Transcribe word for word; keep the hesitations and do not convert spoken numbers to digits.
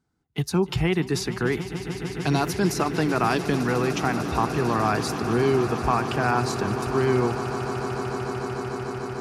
It's okay to disagree. And that's been something that I've been really trying to popularize through the podcast and through